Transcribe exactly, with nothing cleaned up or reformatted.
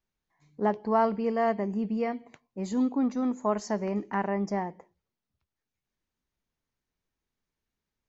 L'actual vila de Llívia és un conjunt força ben arranjat.